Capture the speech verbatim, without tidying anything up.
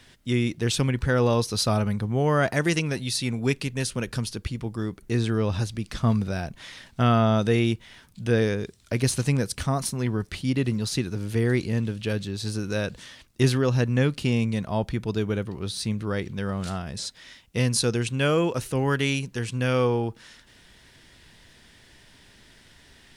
You, there's so many parallels to Sodom and Gomorrah. Everything that you see in wickedness when it comes to people group Israel has become that. Uh, they, the I guess the thing that's constantly repeated, and you'll see it at the very end of Judges, is that Israel had no king, and all people did whatever was seemed right in their own eyes. And so there's no authority. There's no